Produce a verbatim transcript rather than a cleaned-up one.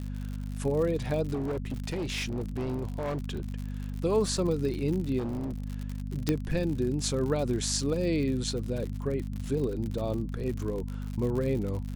for it had the reputation of being haunted, though some of the Indian dependents, or rather slaves, of that great villain Don Pedro Moreno,